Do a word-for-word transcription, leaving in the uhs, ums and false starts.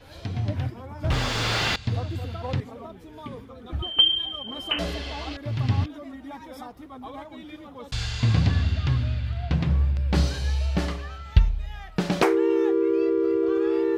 मैं समझ सकता हूँ मेरे तमाम जो मीडिया के साथी बंधु हैं उनकी भी कोशिश